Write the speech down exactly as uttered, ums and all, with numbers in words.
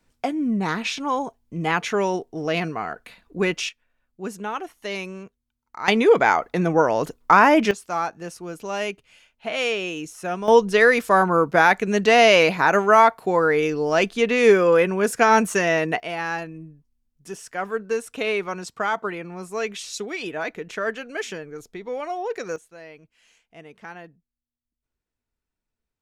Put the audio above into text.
a national natural landmark, which was not a thing I knew about in the world. I just thought this was like, hey, some old dairy farmer back in the day had a rock quarry like you do in Wisconsin and discovered this cave on his property and was like, sweet, I could charge admission because people want to look at this thing. And it kind of